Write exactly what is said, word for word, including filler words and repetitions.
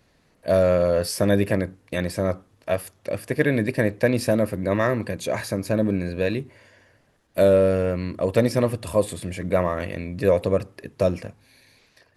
آه، السنة دي كانت يعني سنة أفت... أفتكر إن دي كانت تاني سنة في الجامعة، ما كانتش أحسن سنة بالنسبة لي. آم، أو تاني سنة في التخصص مش الجامعة، يعني دي تعتبر التالتة.